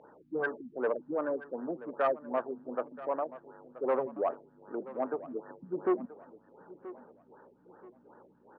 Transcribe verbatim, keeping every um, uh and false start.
celebraciones, con música, con más de doscientas personas, pero da igual. Lo importante es el espíritu